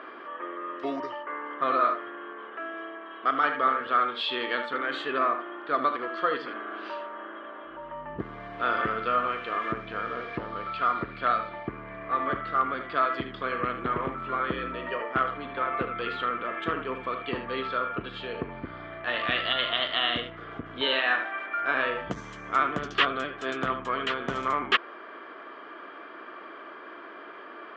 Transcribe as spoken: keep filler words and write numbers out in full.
Buddha. Hold up. My mic monitor's on and shit. Gotta turn that shit off. Cause I'm about to go crazy. Uh, gonna, gonna, gonna, gonna, kamikaze. I'm a kamikaze plane right now. I'm flying in your house. We got the bass turned up. Turn your fucking bass up for the shit. Hey, hey, hey, hey, hey. Yeah. Hey. I'm a connecting. I'm pointing. I'm